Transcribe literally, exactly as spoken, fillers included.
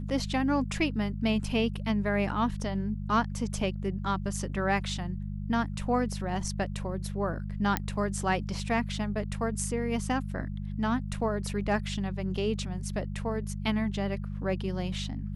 This general treatment may take, and very often ought to take, the opposite direction, not towards rest but towards work, not towards light distraction but towards serious effort, not towards reduction of engagements but towards energetic regulation.